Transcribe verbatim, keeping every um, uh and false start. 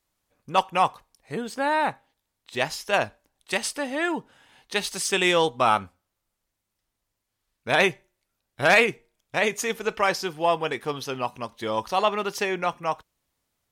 Knock, knock. Who's there? Jester. Jester who? Just a silly old man. Hey, hey, hey, two for the price of one when it comes to knock knock jokes. I'll have another two knock knock.